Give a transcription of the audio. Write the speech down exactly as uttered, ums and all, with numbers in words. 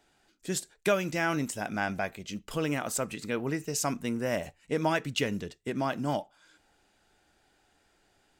Just going down into that man baggage and pulling out a subject and go, well, is there something there? It might be gendered. It might not.